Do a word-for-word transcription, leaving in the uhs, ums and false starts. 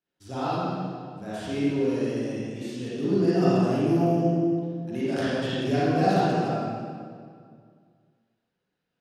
זר, ואפילו נפרדו ממנו, אבל היינו, אני והחבר'ה שטיילנו ביחד,